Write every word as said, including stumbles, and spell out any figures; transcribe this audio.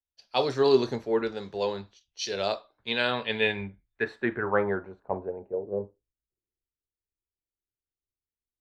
I was really looking forward to them blowing shit up, you know, and then this stupid ringer just comes in and kills them.